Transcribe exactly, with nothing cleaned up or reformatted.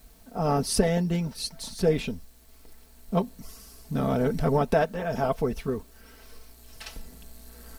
uh, sanding station. Oh, no, I don't. I want that halfway through.